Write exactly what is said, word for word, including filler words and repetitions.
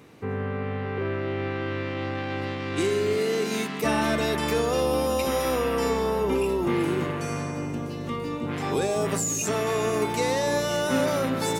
Soul gives